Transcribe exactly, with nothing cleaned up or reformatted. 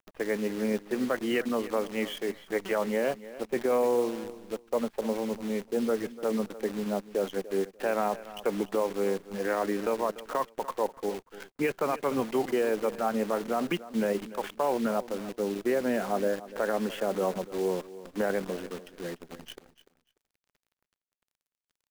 tak jak nie gminy Tymbak i jedno z ważniejszych w regionie. Dlatego ze strony samorządu gminy Tymbak jest pełna determinacja, żeby temat przebudowy realizować krok po kroku. Jest to na pewno długie zadanie, bardzo ambitne i kosztowne, na pewno to już wiemy, ale staramy się, aby ono było w miarę możliwości realizowane.